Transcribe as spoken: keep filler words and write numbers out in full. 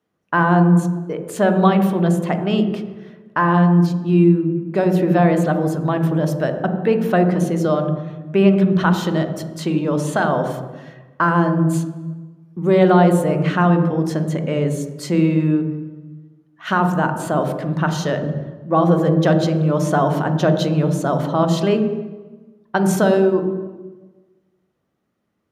And it's a mindfulness technique, and you go through various levels of mindfulness, but a big focus is on being compassionate to yourself and realizing how important it is to have that self-compassion rather than judging yourself and judging yourself harshly. And so